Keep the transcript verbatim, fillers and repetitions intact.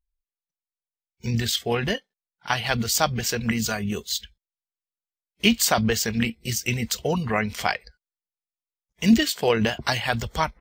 In this folder, I have the sub-assemblies I used. Each sub-assembly is in its own drawing file. In this folder, I have the part